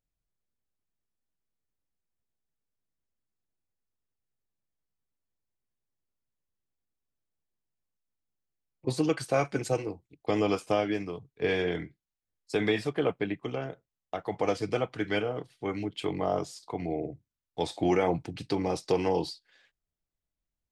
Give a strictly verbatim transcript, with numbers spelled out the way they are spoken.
Justo es lo que estaba pensando cuando la estaba viendo. Eh, se me hizo que la película, a comparación de la primera, fue mucho más como oscura, un poquito más tonos.